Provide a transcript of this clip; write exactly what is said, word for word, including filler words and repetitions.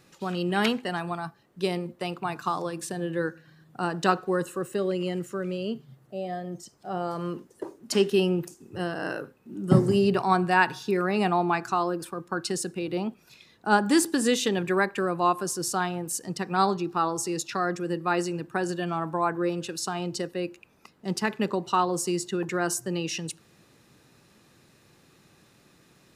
twenty-ninth, and I want to, again, thank my colleague, Senator uh, Duckworth, for filling in for me and um, taking uh, the lead on that hearing, and all my colleagues for participating. Uh, this position of Director of Office of Science and Technology Policy is charged with advising the President on a broad range of scientific and technical policies to address the nation's